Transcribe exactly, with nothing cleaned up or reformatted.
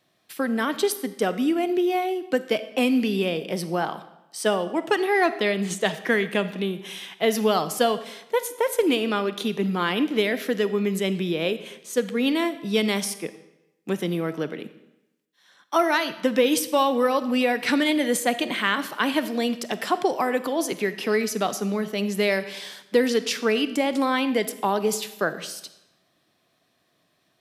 for not just the W N B A, but the N B A as well. So we're putting her up there in the Steph Curry company as well. So that's that's a name I would keep in mind there for the women's N B A, Sabrina Ionescu with the New York Liberty. All right, the baseball world, we are coming into the second half. I have linked a couple articles if you're curious about some more things there. There's a trade deadline that's August first.